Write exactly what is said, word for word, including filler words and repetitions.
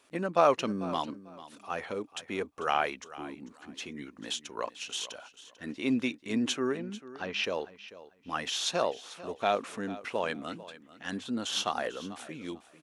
In about a month, I hope to be a bridegroom, continued Mister Rochester, and in the interim I shall myself look out for employment and an asylum for you